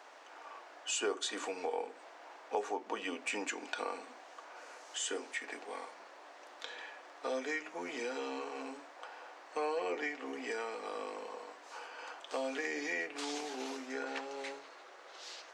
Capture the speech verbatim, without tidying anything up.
削侍奉我，我會不要尊重他。上主的話。阿利路亞，阿利路亞，阿利路亞。